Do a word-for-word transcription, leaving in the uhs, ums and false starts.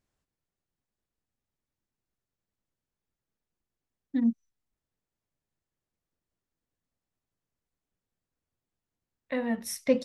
Hı. Evet. Peki